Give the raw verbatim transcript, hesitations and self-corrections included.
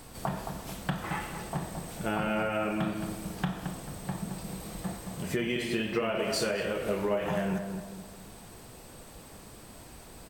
Um, if you're used to driving, say, a, a right-hand